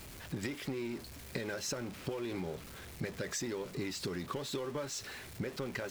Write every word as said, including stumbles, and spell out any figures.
δείχνει ένα σαν πόλεμο μεταξύ ιστορικός Ζόρμπας με τον